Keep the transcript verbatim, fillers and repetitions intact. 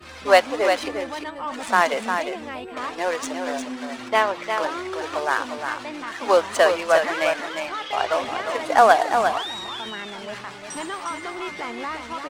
Wet wet decided noticeably delicately aloud. We'll tell you what her name is. It's Ella. Ella. ประมาณนั้นเลยค่ะงั้นน้องออมต้องรีบแปลงร่าง